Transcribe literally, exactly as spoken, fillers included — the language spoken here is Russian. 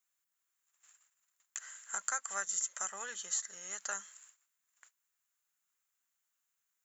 а как вводить пароль если это